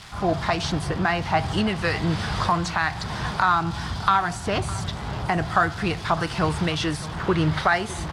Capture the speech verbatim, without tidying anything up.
For patients that may have had inadvertent contact um, are assessed and appropriate public health measures put in place.